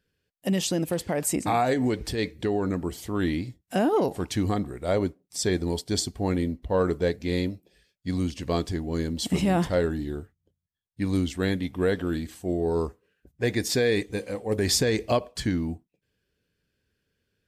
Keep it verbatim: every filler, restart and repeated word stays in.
initially in the first part of the season? I would take door number three oh. for two hundred. I would say the most disappointing part of that game, you lose Javonte Williams for yeah. the entire year. You lose Randy Gregory for, they could say, or they say up to